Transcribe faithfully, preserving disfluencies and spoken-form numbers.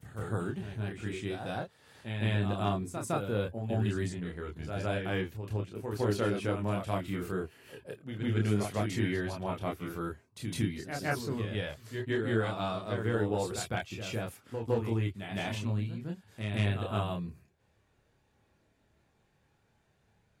heard, and I appreciate that. And um, it's not, it's not the only reason you're here with me, because I've told you before we started the show, I want to talk to you for, we've been doing this for about two years, and I want to talk to you for two, two years. Absolutely. Yeah. You're, you're, you're a, a very well-respected chef, locally, nationally even. And um,